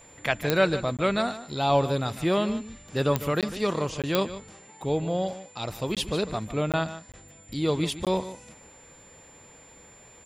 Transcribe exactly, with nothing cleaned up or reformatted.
Catedral de Pamplona, la ordenación de don Florencio Rosselló como arzobispo de Pamplona y obispo